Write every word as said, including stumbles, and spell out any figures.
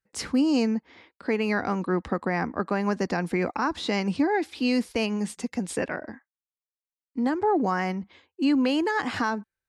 Between creating your own group program or going with the done for you option, here are a few things to consider. Number one, you may not have